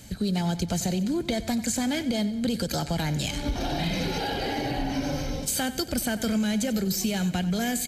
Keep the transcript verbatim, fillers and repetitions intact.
Winawati Pasaribu datang ke sana dan berikut laporannya. Satu persatu remaja berusia empat belas